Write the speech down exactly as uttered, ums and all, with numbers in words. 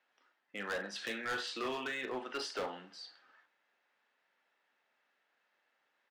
He ran his fingers slowly over the stones.